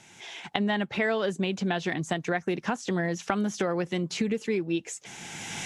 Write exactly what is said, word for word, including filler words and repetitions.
And then apparel is made to measure and sent directly to customers from the store within two to three weeks.